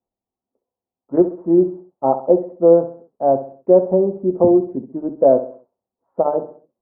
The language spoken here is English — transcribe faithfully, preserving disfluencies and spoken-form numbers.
Gypsies are experts at getting people to do that side